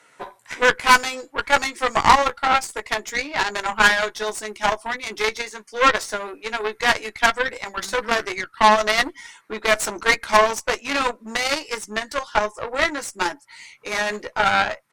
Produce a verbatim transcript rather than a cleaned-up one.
We're coming, we're coming from all across the country. I'm in Ohio, Jill's in California, and J J's in Florida. So, you know, we've got you covered, and we're so glad that you're calling in. We've got some great calls. But, you know, May is Mental Health Awareness Month. And uh,